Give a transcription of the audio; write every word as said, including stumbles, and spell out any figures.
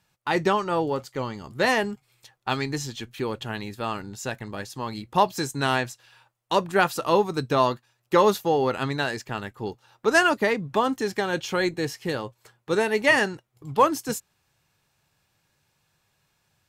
I don't know what's going on. Then, I mean, this is just pure Chinese valor in a second by Smoggy. Pops his knives, updrafts over the dog, goes forward. I mean, that is kind of cool. But then, okay, Bunt is going to trade this kill. But then again, Bunt's just...